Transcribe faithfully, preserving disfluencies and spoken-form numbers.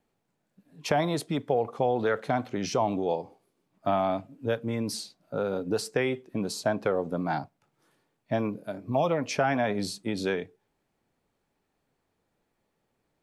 Chinese people call their country Zhongguo. Uh, that means uh, the state in the center of the map. And uh, modern China is, is a